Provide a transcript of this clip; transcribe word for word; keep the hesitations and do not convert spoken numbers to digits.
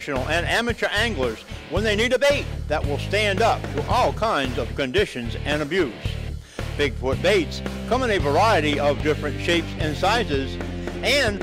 And amateur anglers when they need a bait that will stand up to all kinds of conditions and abuse. Bigfoot baits come in a variety of different shapes and sizes, and